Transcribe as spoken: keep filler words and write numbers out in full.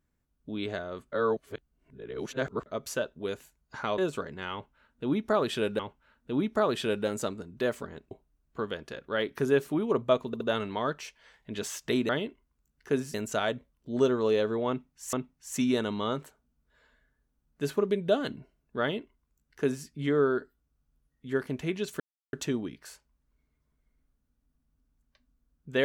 we have Errol upset with how it is right now, that we probably should have done that we probably should have done something different to prevent it, right? Because if we would have buckled down in March and just stayed, right? Because inside, literally everyone, see you in a month, this would have been done, right? Because you're you're contagious for two weeks.